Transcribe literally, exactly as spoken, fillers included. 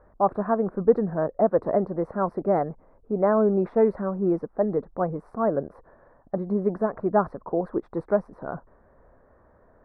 After having forbidden her ever to enter this house again, he now only shows how he is offended by his silence, and it is exactly that, of course, which distresses her.